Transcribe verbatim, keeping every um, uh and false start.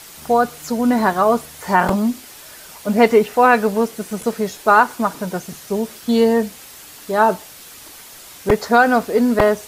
Komfortzone herauszerren. Und hätte ich vorher gewusst, dass es so viel Spaß macht und dass es so viel, ja, Return of Invest